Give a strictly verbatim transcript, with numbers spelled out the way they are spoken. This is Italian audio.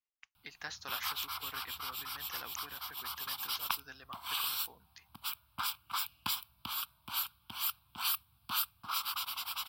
Il testo lascia supporre che probabilmente l'autore ha frequentemente usato delle mappe come fonti.